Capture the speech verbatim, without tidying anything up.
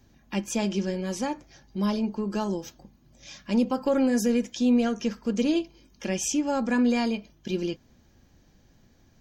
оттягивая назад маленькую головку, а непокорные завитки мелких кудрей красиво обрамляли привлекательную